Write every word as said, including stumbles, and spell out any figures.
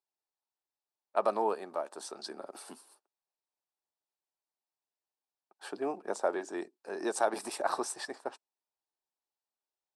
Aber nur im weitesten Sinne. Entschuldigung, jetzt habe ich Sie, äh, jetzt habe ich dich akustisch nicht verstanden.